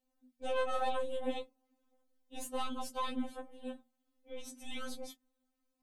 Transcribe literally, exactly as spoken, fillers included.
Llevada la libre, y estamos tan familia, mis tíos, mis